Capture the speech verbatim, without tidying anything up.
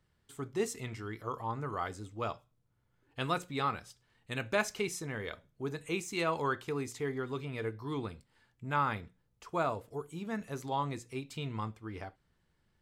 for this injury are on the rise as well. And let's be honest, in a best case scenario, with an A C L or Achilles tear, you're looking at a grueling nine, twelve, or even as long as eighteen month rehab.